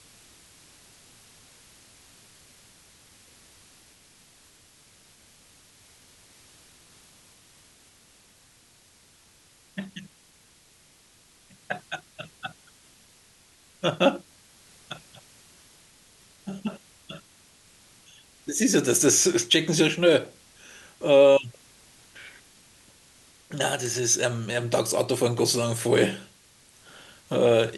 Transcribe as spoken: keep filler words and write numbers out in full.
Das ist ja das, das checken sie ja schnell. Äh, na, das ist ähm, am Tags Autofahren Gott sei Dank voll. Äh,